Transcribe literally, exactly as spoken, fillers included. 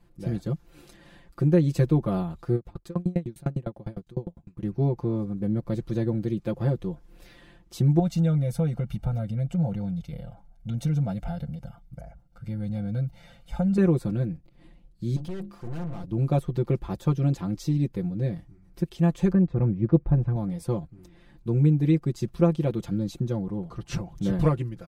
셈이죠. 네. 근데 이 제도가 그 박정희의 유산이라고 하여도 그리고 그 몇몇 가지 부작용들이 있다고 하여도 진보 진영에서 이걸 비판하기는 좀 어려운 일이에요. 눈치를 좀 많이 봐야 됩니다. 네. 그게 왜냐면은 현재로서는 이게 그나마 농가 소득을 받쳐주는 장치이기 때문에 특히나 최근처럼 위급한 상황에서 농민들이 그 지푸라기라도 잡는 심정으로 그렇죠. 지푸라기입니다.